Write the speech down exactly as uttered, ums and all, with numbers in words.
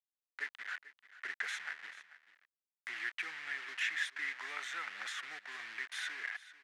прикосновения. Ее темные лучистые глаза на смуглом лице